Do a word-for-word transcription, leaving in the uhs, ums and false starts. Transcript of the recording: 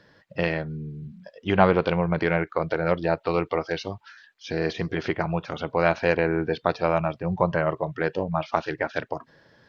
Eh, y una vez lo tenemos metido en el contenedor, ya todo el proceso se simplifica mucho. Se puede hacer el despacho de aduanas de un contenedor completo más fácil que hacer por